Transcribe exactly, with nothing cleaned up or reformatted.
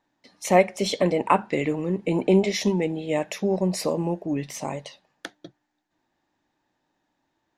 Zeigt sich an den Abbildungen in indischen Miniaturen zur Mogulzeit.